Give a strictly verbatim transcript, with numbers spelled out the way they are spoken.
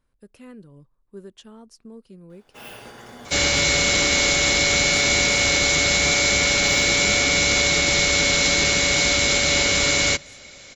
A candle with a charred smoking wick.